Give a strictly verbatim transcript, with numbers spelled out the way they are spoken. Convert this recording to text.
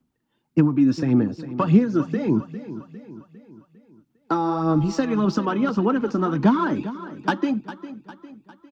it would be the same as. But here's the thing. Um, he said he loves somebody else, and what if it's another guy? I think